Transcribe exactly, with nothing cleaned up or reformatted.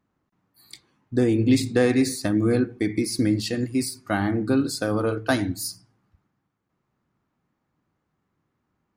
The English diarist Samuel Pepys mentions his triangle several times.